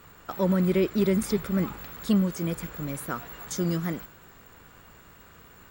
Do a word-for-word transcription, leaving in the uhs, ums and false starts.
어머니를 잃은 슬픔은 김우진의 작품에서 중요한